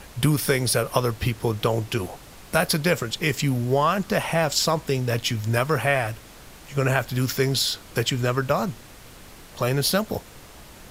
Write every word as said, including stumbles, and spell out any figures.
do things that other people don't do. That's a difference. If you want to have something that you've never had, you're going to have to do things that you've never done. Plain and simple.